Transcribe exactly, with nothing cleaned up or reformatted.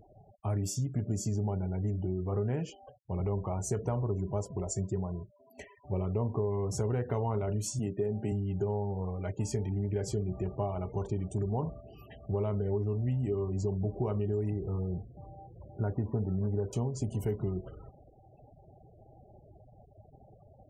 en Russie, plus précisément dans la ville de Voronezh. Voilà, donc en septembre, je passe pour la cinquième année. Voilà, donc euh, c'est vrai qu'avant la Russie était un pays dont euh, la question de l'immigration n'était pas à la portée de tout le monde. Voilà, mais aujourd'hui, euh, ils ont beaucoup amélioré euh, la question de l'immigration, ce qui fait que